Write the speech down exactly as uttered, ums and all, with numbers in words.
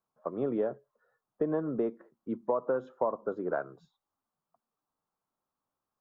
família tenen bec i potes fortes i grans.